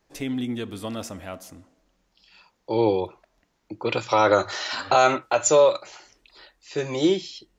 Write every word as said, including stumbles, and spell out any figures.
Themen liegen dir besonders am Herzen? Oh, gute Frage. Ähm, also für mich